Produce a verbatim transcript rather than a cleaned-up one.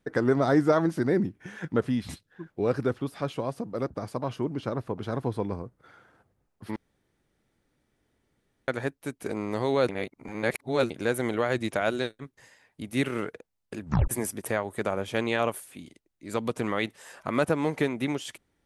اكلمها عايز اعمل سناني، مفيش. واخده فلوس حشو عصب بقالها بتاع سبع شهور، مش عارف مش عارف اوصل لها. على حتة ان هو يعني إنك هو لازم الواحد يتعلم يدير البيزنس بتاعه كده علشان يعرف ي- يظبط المواعيد. عامة ممكن دي مشكلة